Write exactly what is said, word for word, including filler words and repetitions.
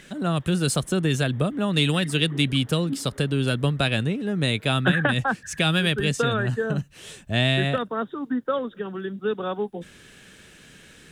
Là, en plus de sortir des albums, là, on est loin du rythme des Beatles qui sortaient deux albums par année, là, mais quand même, c'est quand même impressionnant. C'est ça, euh... c'est ça, pensez aux Beatles quand vous voulez me dire bravo pour